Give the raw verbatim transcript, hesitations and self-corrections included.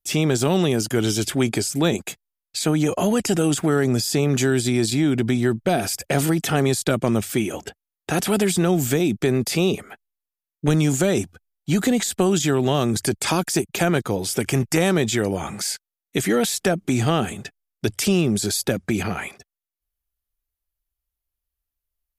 team is only as good as its weakest link, so you owe it to those wearing the same jersey as you to be your best every time you step on the field. That's why there's no vape in team. When you vape, you can expose your lungs to toxic chemicals that can damage your lungs. If you're a step behind, the team's a step behind.